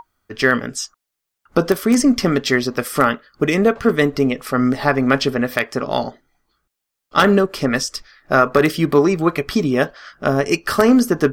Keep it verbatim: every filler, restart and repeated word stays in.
the Germans. But the freezing temperatures at the front would end up preventing it from having much of an effect at all. I'm no chemist, uh, but if you believe Wikipedia, uh, it claims that the